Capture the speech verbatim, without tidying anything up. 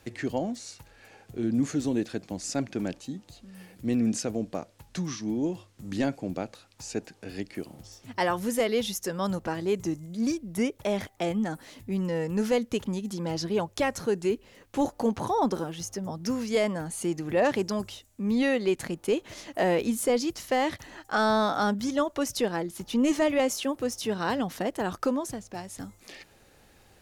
récurrence, euh, nous faisons des traitements symptomatiques, mmh. mais nous ne savons pas toujours bien combattre cette récurrence. Alors vous allez justement nous parler de l'I D R N, une nouvelle technique d'imagerie en quatre D pour comprendre justement d'où viennent ces douleurs et donc mieux les traiter. Euh, il s'agit de faire un, un bilan postural. C'est une évaluation posturale en fait. Alors comment ça se passe ?